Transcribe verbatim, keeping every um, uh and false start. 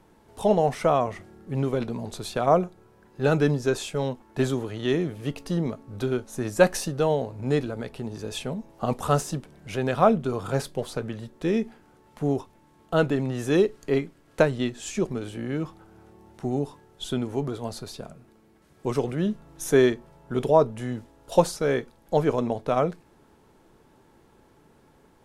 prendre en charge une nouvelle demande sociale, l'indemnisation des ouvriers victimes de ces accidents nés de la mécanisation, un principe général de responsabilité pour indemniser et tailler sur mesure pour ce nouveau besoin social. Aujourd'hui, c'est le droit du procès environnemental